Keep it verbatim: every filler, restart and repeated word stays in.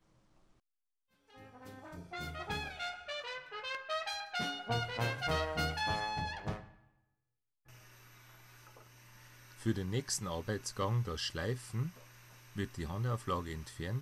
Für den nächsten Arbeitsgang, das Schleifen, wird die Handauflage entfernt